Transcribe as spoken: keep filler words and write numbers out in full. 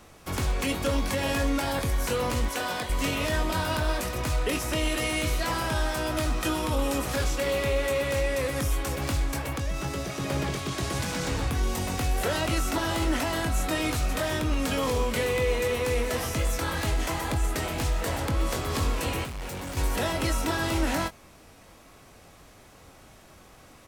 Die dunkle Nacht zum Tag dir macht. Ich seh dich an und du verstehst. Vergiss mein Herz nicht, wenn du gehst. Vergiss mein Herz nicht, wenn du gehst. Vergiss mein Herz.